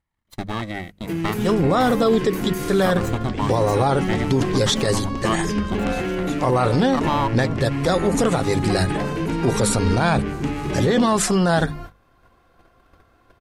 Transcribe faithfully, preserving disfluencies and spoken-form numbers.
Yıllar da үтеп киттеләр, балалар дүрт яшькә җиттеләр. Аларны мәктәпкә укырга бирделәр. Укысыннар, белем алсыннар.